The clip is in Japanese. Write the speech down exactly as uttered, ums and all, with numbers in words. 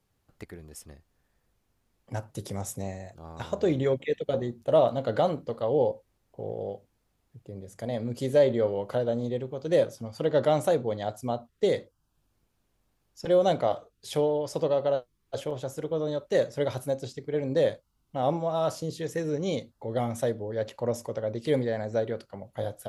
ってくるんですね。なってきますね。歯と医あ療系とかで言ったら、なんかがんとかを、こう、なんていうんですかね、無機材料を体に入れることで、その、それががん細胞に集まって、それをなんか、照外側から照射することによって、それが発熱してくれるんで、まあ、あんま侵襲せずに、こう、がん細胞を焼き殺すことができるみたいな材料とかも開発